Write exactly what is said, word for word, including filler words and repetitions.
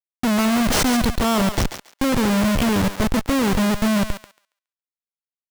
The mind seemed to dart, hurtling in air like a bird in the wind.